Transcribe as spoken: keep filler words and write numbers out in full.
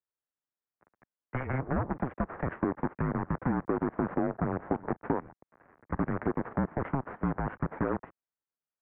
Die enorme Bestandsverschmutzung der Versorgung von Opfern über den Katastrophenschutz, der durch Spezial